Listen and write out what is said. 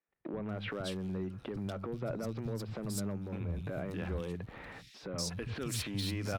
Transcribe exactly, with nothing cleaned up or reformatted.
one last ride and they give Knuckles. That that was more of a sentimental moment that I enjoyed. Yeah. So it's so cheesy though.